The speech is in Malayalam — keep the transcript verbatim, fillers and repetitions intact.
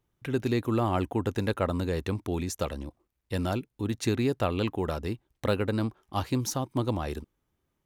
കെട്ടിടത്തിലേക്കുള്ള ആൾക്കൂട്ടത്തിന്റെ കടന്നുകയറ്റം പോലീസ് തടഞ്ഞു, എന്നാൽ ഒരു ചെറിയ തള്ളൽ കൂടാതെ പ്രകടനം അഹിംസാത്മകമായിരുന്നു.